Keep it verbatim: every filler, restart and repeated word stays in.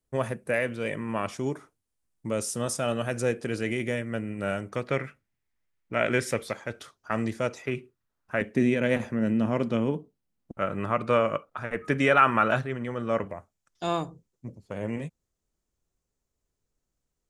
واحد تعب زي امام عاشور، بس مثلا واحد زي تريزيجيه جاي من آه، قطر، لا لسه بصحته. حمدي فتحي هيبتدي يريح من النهارده اهو. آه، النهارده هيبتدي يلعب مع الاهلي من يوم الاربعاء. اه. انت فاهمني؟